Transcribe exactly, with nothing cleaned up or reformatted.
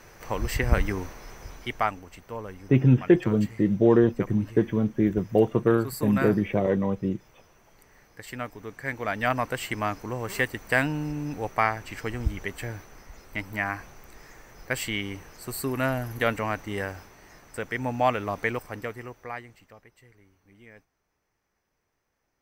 The constituency borders the constituencies of Bolsover and Derbyshire Northeast.